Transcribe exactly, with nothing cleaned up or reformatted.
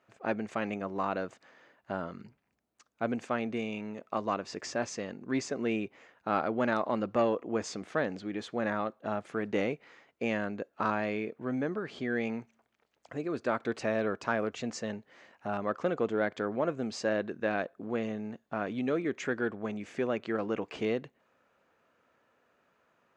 I've been finding a lot of um, I've been finding a lot of success in. Recently, uh, I went out on the boat with some friends. We just went out uh, for a day, and I remember hearing, I think it was Doctor Ted or Tyler Chinson, um, our clinical director. One of them said that when uh, you know you're triggered when you feel like you're a little kid.